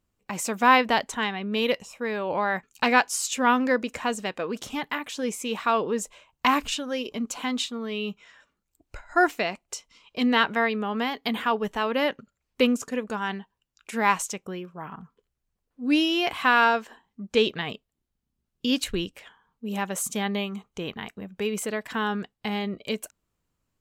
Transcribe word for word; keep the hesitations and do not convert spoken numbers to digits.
I survived that time, I made it through, or I got stronger because of it, but we can't actually see how it was actually intentionally perfect in that very moment and how without it, things could have gone drastically wrong. We have date night. Each week, we have a standing date night. We have a babysitter come, and it's